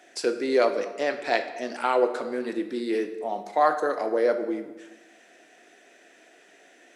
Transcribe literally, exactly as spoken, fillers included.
to be of an impact in our community, be it on Parker or wherever we